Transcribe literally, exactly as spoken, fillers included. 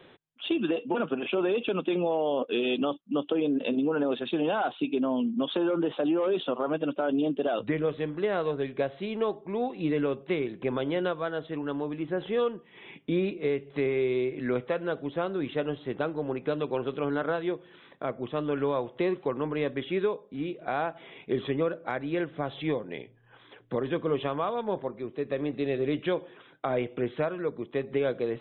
Sí, de, bueno, pero yo de hecho no tengo, eh, no, no estoy en, en ninguna negociación ni nada, así que no, no sé de dónde salió eso, realmente no estaba ni enterado. De los empleados del casino, club y del hotel, que mañana van a hacer una movilización y este, lo están acusando y ya nos se están comunicando con nosotros en la radio, acusándolo a usted con nombre y apellido y a el señor Ariel Facione. Por eso que lo llamábamos, porque usted también tiene derecho a expresar lo que usted tenga que decir.